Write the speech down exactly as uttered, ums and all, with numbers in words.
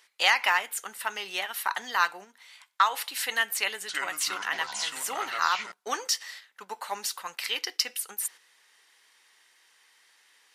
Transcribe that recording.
Ehrgeiz und familiäre Veranlagung auf die finanzielle Situation einer Person haben und du bekommst konkrete Tipps und